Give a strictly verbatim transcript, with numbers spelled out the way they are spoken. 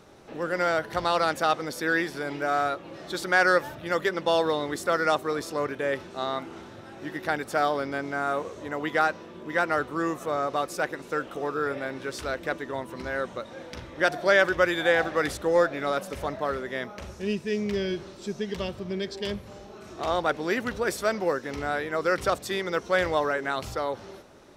We're going to come out on top in the series, and uh, just a matter of, you know, getting the ball rolling. We started off really slow today. Um, you could kind of tell, and then, uh, you know, we got we got in our groove uh, about second, third quarter, and then just uh, kept it going from there. But we got to play everybody today. Everybody scored, and, you know, that's the fun part of the game. Anything uh, to think about for the next game? Um, I believe we play Svendborg, and, uh, you know, they're a tough team, and they're playing well right now. So